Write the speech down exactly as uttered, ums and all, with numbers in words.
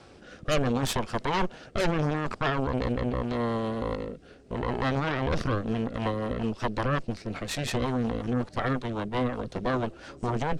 هذا المؤشر خطير. أيضا هناك بعض الأنواع الأخرى من المخدرات مثل الحشيشة، أيضا هناك تعاطي وبيع وتداول موجود.